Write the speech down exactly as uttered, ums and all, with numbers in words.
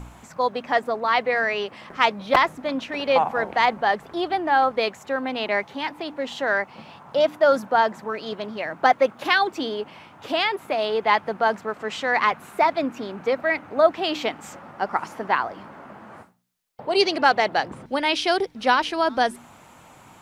School because the library had just been treated oh. for bed bugs, even though the exterminator can't say for sure if those bugs were even here. But the county can say that the bugs were for sure at seventeen different locations across the valley. What do you think about bed bugs? When I showed Joshua Buzz